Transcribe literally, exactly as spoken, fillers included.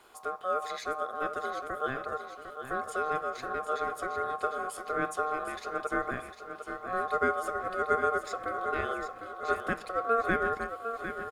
Sytuacja